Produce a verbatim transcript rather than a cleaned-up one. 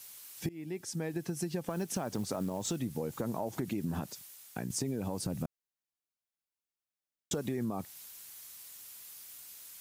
Felix meldete sich auf eine Zeitungsannonce, die Wolfgang aufgegeben hat. Ein Singlehaushalt war außerdem mag